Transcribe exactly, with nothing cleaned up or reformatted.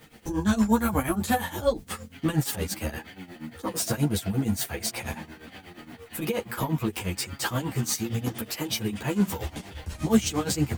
No one around to help. Men's face care. It's not the same as women's face care. Forget complicated, time-consuming and potentially painful. Moisturising can